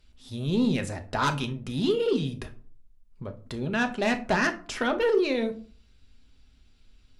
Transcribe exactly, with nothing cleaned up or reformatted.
He is a dog indeed, but do not let that trouble you.